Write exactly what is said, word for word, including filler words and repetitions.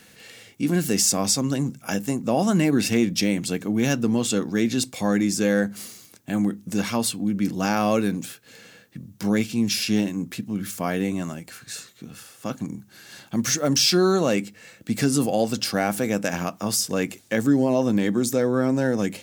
even if they saw something, I think all the neighbors hated James. Like, we had the most outrageous parties there, and we're, the house would be loud and breaking shit, and people would be fighting, and like fucking. I'm I'm sure like because of all the traffic at the house, like everyone, all the neighbors that were around there, like